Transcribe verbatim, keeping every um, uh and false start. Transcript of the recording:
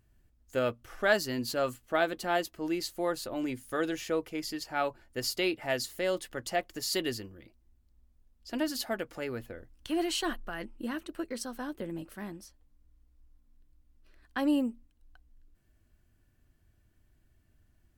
The presence of privatized police force only further showcases how the state has failed to protect the citizenry. Sometimes it's hard to play with her. Give it a shot, bud. You have to put yourself out there to make friends. I mean...